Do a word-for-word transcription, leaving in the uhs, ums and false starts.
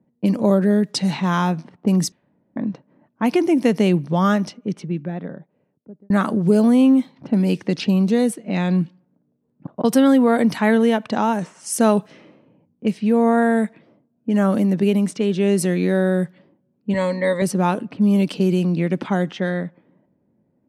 in order to have things different. I can think that they want it to be better, but they're not willing to make the changes. And ultimately, we're entirely up to us. So if you're, you know, in the beginning stages or you're, you know, nervous about communicating your departure,